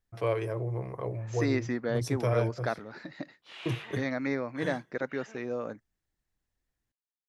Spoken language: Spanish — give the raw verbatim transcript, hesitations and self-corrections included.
todavía un a un Sí, buen sí, pero hay que bu- bolsita de estas. rebuscarlo. Bien, amigo, mira, qué rápido se ha ido el